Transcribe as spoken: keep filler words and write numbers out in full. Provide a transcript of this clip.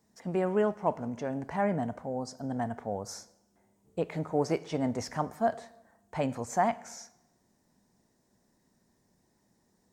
can be a real problem during the perimenopause and the menopause. It can cause itching and discomfort, painful sex,